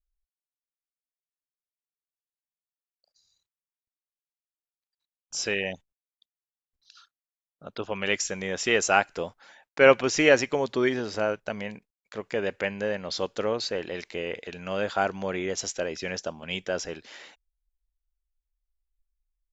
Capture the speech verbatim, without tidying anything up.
Sí, a tu familia extendida, sí, exacto. Pero pues sí, así como tú dices, o sea, también creo que depende de nosotros el, el que el no dejar morir esas tradiciones tan bonitas, el